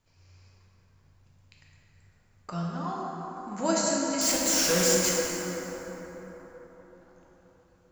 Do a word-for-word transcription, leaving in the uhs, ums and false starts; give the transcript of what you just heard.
Канал восемьдесят шесть.